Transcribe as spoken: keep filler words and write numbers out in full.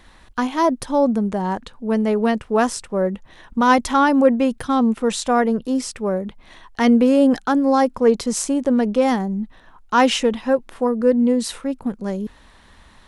I had told them that, when they went westward, my time would be come for starting eastward, and being unlikely to see them again, I should hope for good news frequently.